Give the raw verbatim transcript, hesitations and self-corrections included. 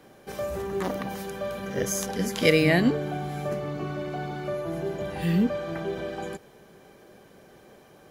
This is Gideon.